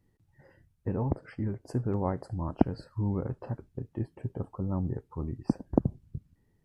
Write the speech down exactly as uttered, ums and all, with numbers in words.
It also shielded civil rights marchers who were attacked by District of Columbia police.